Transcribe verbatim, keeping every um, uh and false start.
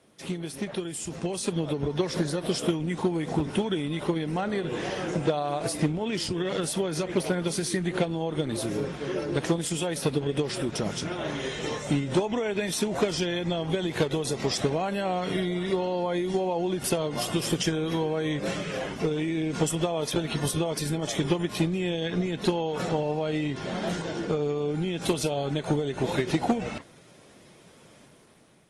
Investitori su posebno dobrodošli zato što je u njihovoj kulturi i njihov manir da stimulišu svoje zaposlene da se sindikalno organizuju. Dakle, oni su zaista dobrodošli u Čačak. I dobro je da im se ukaže jedna velika doza poštovanja i ovaj, ova ulica što, što će ovaj, poslodavac, veliki poslodavac iz Nemačke dobiti nije, nije, to, ovaj, nije to za neku veliku kritiku.